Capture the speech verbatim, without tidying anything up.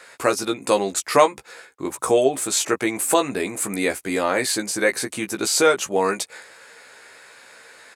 President Donald Trump, who have called for stripping funding from the F B I since it executed a search warrant